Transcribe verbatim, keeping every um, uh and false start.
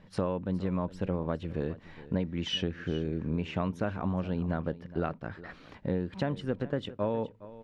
co będziemy obserwować w najbliższych miesiącach, a może i nawet latach. Chciałem Cię zapytać o